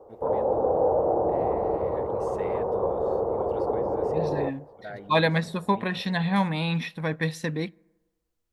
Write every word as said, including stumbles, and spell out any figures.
comendo é, insetos e outras coisas assim, Pois né? é. Para ir Olha, mas se tu for pra China realmente, tu vai perceber